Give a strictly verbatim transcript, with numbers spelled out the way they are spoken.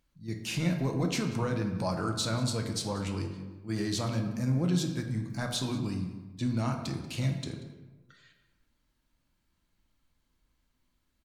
you can't, what, what's your bread and butter? It sounds like it's largely liaison. And, and what is it that you absolutely do not do, can't do?